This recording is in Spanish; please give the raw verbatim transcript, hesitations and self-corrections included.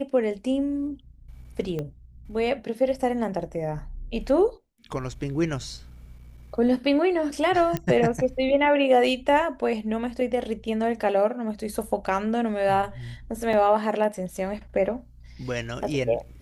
por el team frío. Voy a, prefiero estar en la Antártida. ¿Y tú? Con los pingüinos. Con los pingüinos, claro, pero si estoy bien abrigadita, pues no me estoy derritiendo del calor, no me estoy sofocando, no me va, Ujú. no se me va a bajar la tensión, espero. Bueno, Así y que, en,